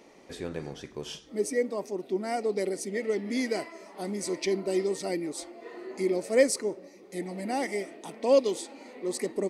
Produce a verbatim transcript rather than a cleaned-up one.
de músicos. Me siento afortunado de recibirlo en vida a mis ochenta y dos años y lo ofrezco en homenaje a todos los que